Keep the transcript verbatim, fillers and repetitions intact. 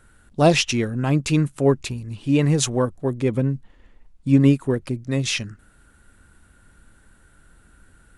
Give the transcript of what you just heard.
Last year, nineteen fourteen, he and his work were given unique recognition.